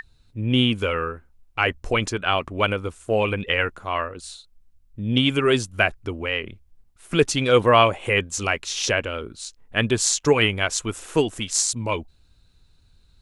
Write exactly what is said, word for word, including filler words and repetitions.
Neither, I pointed out one of the fallen air cars. Neither is that the way, flitting over our heads like shadows and destroying us with filthy smoke.